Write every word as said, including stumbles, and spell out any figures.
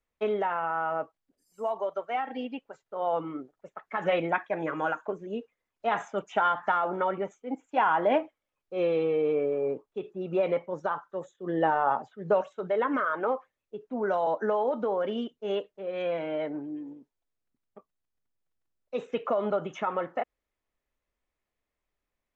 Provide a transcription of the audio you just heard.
il luogo dove arrivi, questo, questa casella, chiamiamola così, è associata a un olio essenziale eh, che ti viene posato sul, sul dorso della mano e tu lo, lo odori e, e, e secondo, diciamo, il